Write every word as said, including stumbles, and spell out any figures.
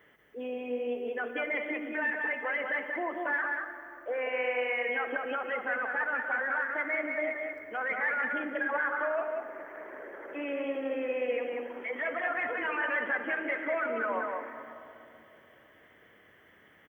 y, y nos tiene sin plaza, y con esa excusa eh, nos, nos desalojaron salvajemente, nos dejaron sin trabajo, y yo creo que es una malversación de fondo.